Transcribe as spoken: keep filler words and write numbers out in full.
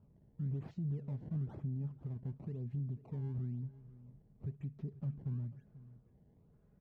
Il décide enfin de s'unir pour attaquer la ville de Corellon, réputée imprenable.